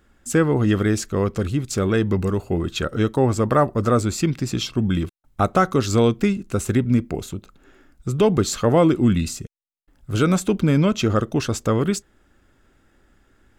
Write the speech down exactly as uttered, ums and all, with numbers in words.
сивого єврейського торгівця Лейби Баруховича, у якого забрав одразу сім тисяч рублів, а також золотий та срібний посуд. Здобич сховали у лісі. Вже наступної ночі Гаркуша з товариством